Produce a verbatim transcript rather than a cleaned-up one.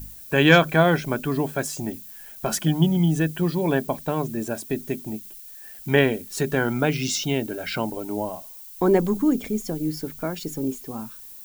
D'ailleurs, Cage m'a toujours fasciné, parce qu'il minimisait toujours l'importance des aspects techniques. Mais c'était un magicien de la chambre noire. On a beaucoup écrit sur Yusuf Karsh et son histoire.